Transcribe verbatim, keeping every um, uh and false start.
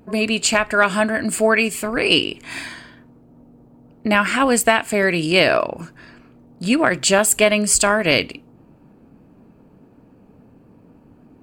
maybe chapter one hundred forty-three. Now, how is that fair to you? You are just getting started.